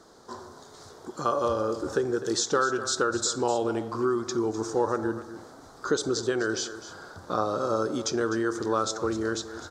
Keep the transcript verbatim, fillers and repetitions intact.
uh, the thing that they started, started small, and it grew to over four hundred Christmas dinners uh, each and every year for the last twenty years.